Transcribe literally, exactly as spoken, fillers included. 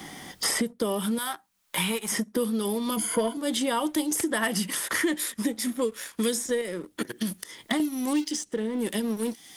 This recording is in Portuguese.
se torna se tornou uma forma de autenticidade. Tipo, você... É muito estranho, é muito...